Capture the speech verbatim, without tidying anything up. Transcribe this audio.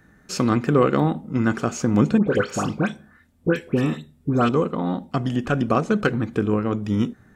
Sono anche loro una classe molto interessante perché la loro abilità di base permette loro di